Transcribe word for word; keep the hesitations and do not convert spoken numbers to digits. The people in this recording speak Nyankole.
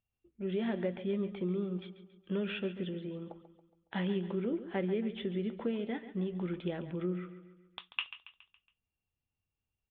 ruri ahagati y'emiti mingi n'orushozi ruraingwa. Ahaiguru hariyo ebicu birikwera n'eiguru rya bururu.